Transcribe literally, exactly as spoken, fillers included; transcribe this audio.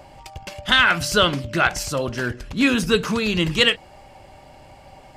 Have some guts, soldier. Use the queen and get it.